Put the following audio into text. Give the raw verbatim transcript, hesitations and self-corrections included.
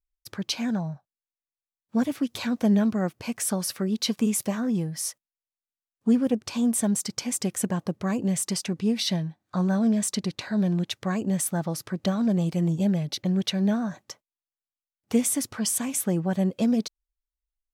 per channel. What if we count the number of pixels for each of these values? We would obtain some statistics about the brightness distribution, allowing us to determine which brightness levels predominate in the image and which are not. This is precisely what an image